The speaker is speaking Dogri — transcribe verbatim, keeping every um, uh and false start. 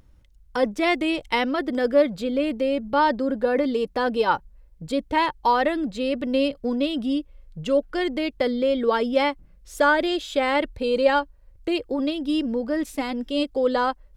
अज्जै दे अहमदनगर जि'ले दे ब्हादुरगढ़ लेता गेआ, जित्थै औरंगजेब ने उ'नें गी जोकर दे टल्ले लोआइयै सारे शैह्‌र फेरेआ ते उ'नें गी मुगल सैनकें कोला